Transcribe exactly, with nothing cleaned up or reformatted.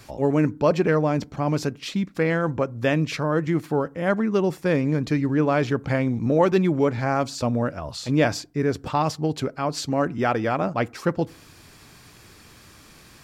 Or when budget airlines promise a cheap fare but then charge you for every little thing until you realize you're paying more than you would have somewhere else. And yes, it is possible to outsmart yada yada like triple